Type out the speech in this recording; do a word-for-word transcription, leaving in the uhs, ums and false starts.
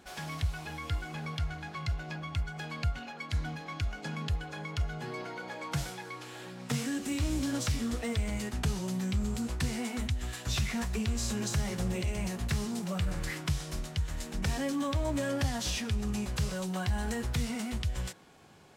ビルディングのシルエットを塗って支配するサイドネットワーク、誰もがラッシュにとらわれて